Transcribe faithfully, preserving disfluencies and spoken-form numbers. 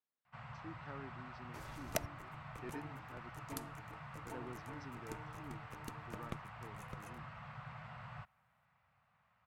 Two carried using a cube. They didn't have a clue that I was using their cube to write the code for me.